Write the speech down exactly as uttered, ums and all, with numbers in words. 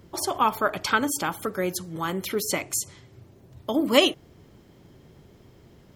also offer a ton of stuff for grades one through six. Oh, wait.